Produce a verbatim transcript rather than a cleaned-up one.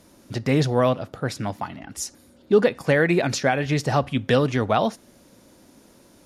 In today's world of personal finance, you'll get clarity on strategies to help you build your wealth